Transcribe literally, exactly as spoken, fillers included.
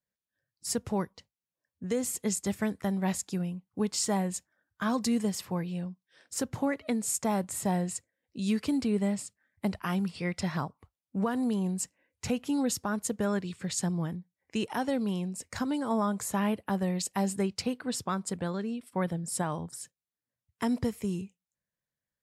Support. This is different than rescuing, which says, I'll do this for you. Support instead says, you can do this and I'm here to help. One means taking responsibility for someone. The other means coming alongside others as they take responsibility for themselves. Empathy.